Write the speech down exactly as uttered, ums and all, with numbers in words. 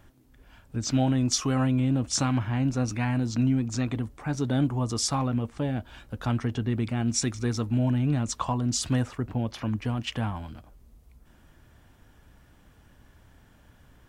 This morning's swearing-in of Sam Haines as Guyana's new executive president was a solemn affair. The country today began six days of mourning, as Colin Smith reports from Georgetown.